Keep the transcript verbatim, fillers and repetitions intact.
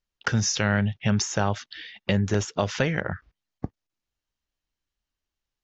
concern himself in this affair?